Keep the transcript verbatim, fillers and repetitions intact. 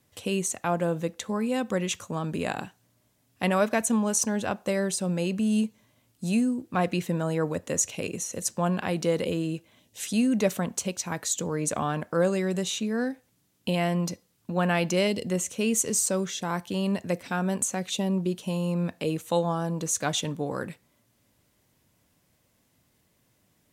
case out of Victoria, British Columbia. I know I've got some listeners up there, so maybe you might be familiar with this case. It's one I did a few different TikTok stories on earlier this year, and when I did, this case is so shocking, the comment section became a full-on discussion board.